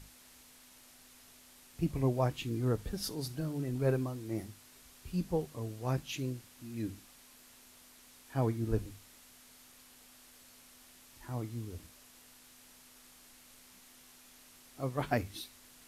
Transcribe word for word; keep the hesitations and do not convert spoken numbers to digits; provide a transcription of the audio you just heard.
People are watching. Your epistles known and read among men. People are watching you. How are you living? How are you living? Arise.